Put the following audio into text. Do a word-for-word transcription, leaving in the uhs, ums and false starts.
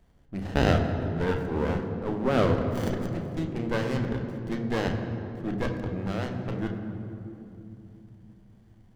We have, therefore, a well sixty feet in diameter to depth to a depth of nine hundred